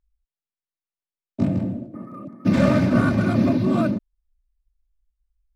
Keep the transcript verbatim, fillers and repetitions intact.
Килограмм на поход!